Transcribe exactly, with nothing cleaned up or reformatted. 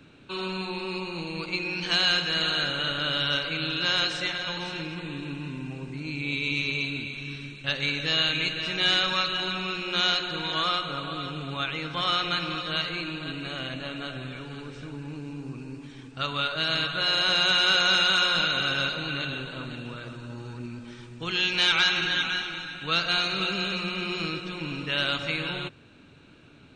إن هذا إلا سحر مبين أإذا متنا وكنا ترابا وعظاما أإنا لمبعوثون أو آباؤنا الأولون قل نعم وأنتم داخرون